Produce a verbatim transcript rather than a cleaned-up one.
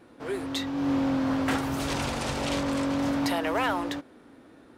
route. Turn around